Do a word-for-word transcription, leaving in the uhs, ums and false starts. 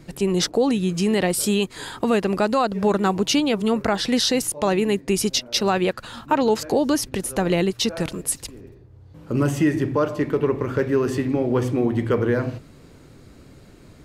школы «Единой России». В этом году отбор на обучение в нем прошли шесть с половиной тысяч человек. Орловскую область представляли четырнадцать. На съезде партии, который проходило седьмого-восьмого декабря,